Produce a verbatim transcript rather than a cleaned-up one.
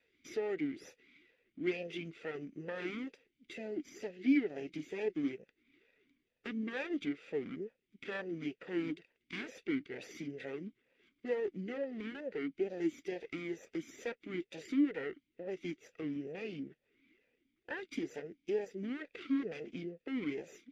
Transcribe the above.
disorders, ranging from mild to severely disabling. A milder form, commonly called Asperger's syndrome, will no longer be listed as a separate disorder with its own name. Autism is more common in boys